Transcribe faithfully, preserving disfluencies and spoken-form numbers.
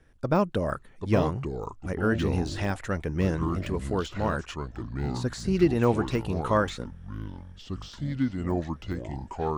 About dark, About Young, dark, by urging young, his half-drunken men into a forced march, succeeded in overtaking Carson. Succeeded in overtaking Carson.